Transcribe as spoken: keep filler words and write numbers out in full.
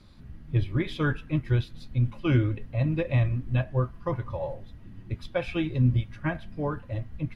His research interests include end-to-end network protocols, especially in the transport and